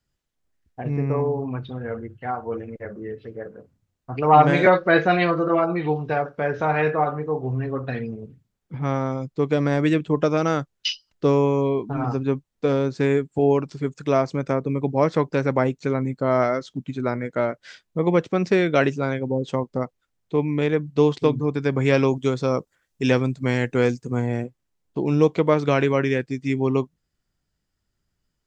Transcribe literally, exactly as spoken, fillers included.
ऐसे तो हम्म। मचो अभी क्या बोलेंगे अभी ऐसे कहते हैं। मतलब आदमी के मैं पास पैसा नहीं होता तो आदमी घूमता है, अब पैसा है तो आदमी को घूमने को टाइम नहीं है। हाँ, तो क्या मैं भी जब छोटा था ना, तो मतलब हाँ जब अ, से फोर्थ फिफ्थ क्लास में था, तो मेरे को बहुत शौक था ऐसा बाइक चलाने का, स्कूटी चलाने का। मेरे को बचपन से गाड़ी चलाने का बहुत शौक था। तो मेरे दोस्त लोग होते थे, भैया लोग जो ऐसा इलेवेंथ में है, ट्वेल्थ में है, तो उन लोग के पास गाड़ी वाड़ी रहती थी। वो लोग